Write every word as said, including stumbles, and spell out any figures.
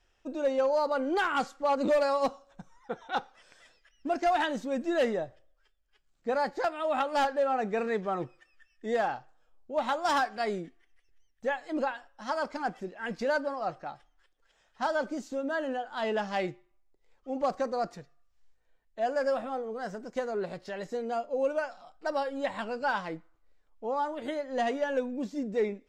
dilaya waaba nacas baad gole marka waxaan isweydiinayaa garaad jaamac waxa la hadhay baan garanay baanu ya waxa la hadhay imka hadalkan aan jiraad baan u arkaa hadalkii Soomaaliland ay lahayd un baad ka daba tir ee leedahay waxaan ogaanaysaa dadkeeda la xijeclaysanaa oo waliba dhaba iyo xaqiiqo ahayd oo aan wixii la hayaan lagu sii deyn